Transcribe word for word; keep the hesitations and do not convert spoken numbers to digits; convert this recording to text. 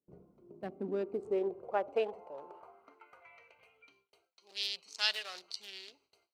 that the work is then quite tentative. We decided on two